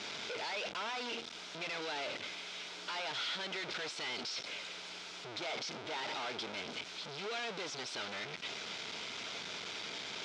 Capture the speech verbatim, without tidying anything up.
I, I, you know what, I one hundred percent get that argument. You are a business owner.